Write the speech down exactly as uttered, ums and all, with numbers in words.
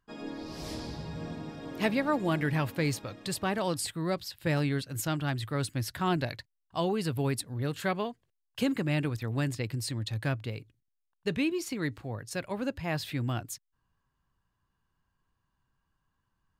Have you ever wondered how Facebook, despite all its screw-ups, failures, and sometimes gross misconduct, always avoids real trouble? Kim Komando with your Wednesday Consumer Tech Update. The B B C reports that over the past few months,